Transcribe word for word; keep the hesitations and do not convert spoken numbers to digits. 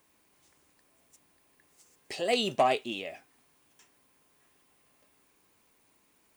Play by ear.